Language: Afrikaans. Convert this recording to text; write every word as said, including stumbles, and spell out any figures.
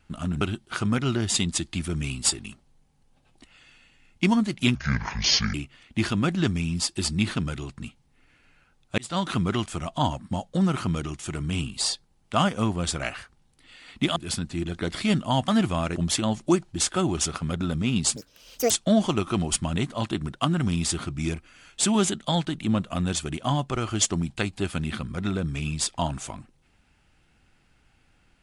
aan gemiddelde sensitiewe mense nie. Iemand het een keer gesê, die gemiddelde mens is nie gemiddeld nie. Hy is dalk gemiddeld vir 'n aap, maar ondergemiddeld vir 'n mens. Daai ou was reg. Die ander is natuurlik dat geen aap ander waarheid homself ooit beskou as 'n gemiddelde mens. Dis ongelukkig mos maar net altyd met ander mense gebeur, so is dit altyd iemand anders wat die aperige stommiteite van die gemiddelde mens aanvang.